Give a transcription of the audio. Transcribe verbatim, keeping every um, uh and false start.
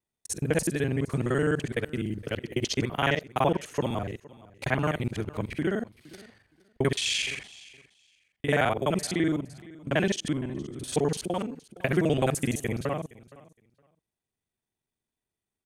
invested in a new converter to get the, get the H D M I out from my camera into the computer, which, yeah, once you manage to source one, everyone wants these things, right?